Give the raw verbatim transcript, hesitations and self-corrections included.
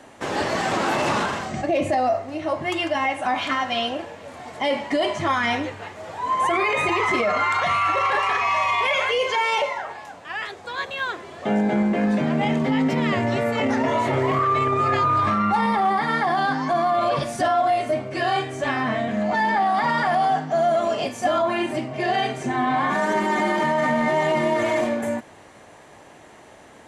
Okay, so we hope that you guys are having a good time. So we're gonna sing it to you. Hit it, D J! Antonio! Whoa, it's always a good time. Whoa, it's always a good time.